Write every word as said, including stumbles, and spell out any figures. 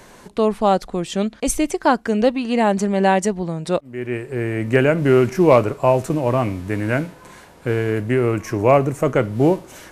Doktor Fuat Kurşun, estetik hakkında bilgilendirmelerde bulundu. Biri e, gelen bir ölçü vardır. Altın oran denilen e, bir ölçü vardır. Fakat bu